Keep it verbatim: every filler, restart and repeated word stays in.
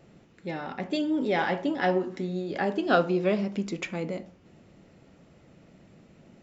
ya I think ya I think I would be I think I would be very happy to try that